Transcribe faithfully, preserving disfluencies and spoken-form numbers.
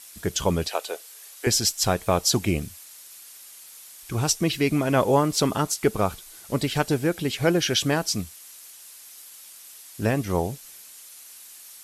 getrommelt hatte, bis es Zeit war zu gehen. »Du hast mich wegen meiner Ohren zum Arzt gebracht, und ich hatte wirklich höllische Schmerzen.« »Landro,